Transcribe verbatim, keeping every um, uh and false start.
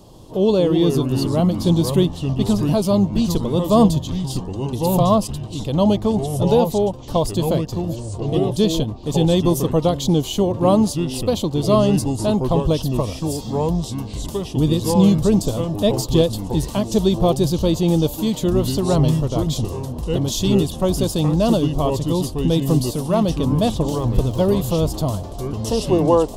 all areas of the ceramics industry because it has unbeatable advantages. It's fast, economical, and therefore cost-effective. In addition, it enables the production of short runs, special designs, and complex products. With its new printer, XJet is actively participating in the future of ceramic production. The machine is processing nanoparticles made from ceramic and metal for the very first time. Since we work